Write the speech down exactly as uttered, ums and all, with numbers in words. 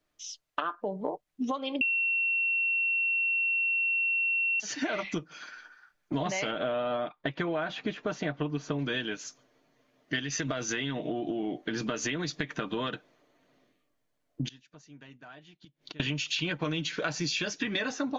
Ah, pô, vou, vou nem me... Certo. Nossa, né? uh, é que eu acho que, tipo assim, a produção deles, eles se baseiam, o, o, eles baseiam o espectador de, tipo assim, da idade que, que a gente tinha quando a gente assistia as primeiras temporadas.